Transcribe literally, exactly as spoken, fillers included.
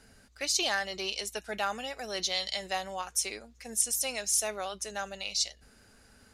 Christianity is the predominant religion in Vanuatu, consisting of several denominations.